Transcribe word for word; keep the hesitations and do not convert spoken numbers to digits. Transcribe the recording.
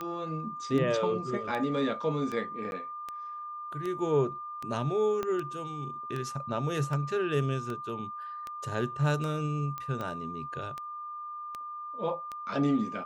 예, 진청색 그 아니면 약 검은색. 예. 그리고 나무를 좀 이렇게 사- 나무에 상처를 내면서 좀 잘 타는 편 아닙니까? 어, 아닙니다.